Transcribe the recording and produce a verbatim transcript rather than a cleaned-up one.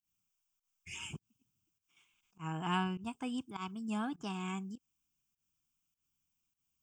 Trời ơi, nhắc tới Zipline mới nhớ cha, Zip